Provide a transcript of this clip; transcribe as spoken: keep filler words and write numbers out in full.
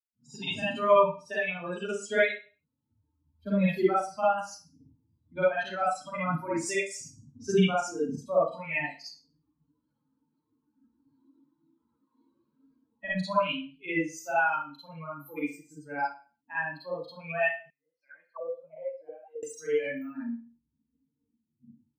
Sydney Central, staying on Elizabeth Street, coming in a few buses past. You've got Metro Bus twenty-one forty-six, City Buses twelve twenty-eight. M twenty is um, twenty-one forty-six's route, and twelve twenty-eight is three oh nine.